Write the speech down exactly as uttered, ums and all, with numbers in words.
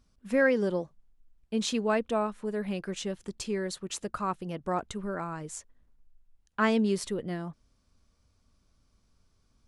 Very little, and she wiped off with her handkerchief the tears which the coughing had brought to her eyes. I am used to it now.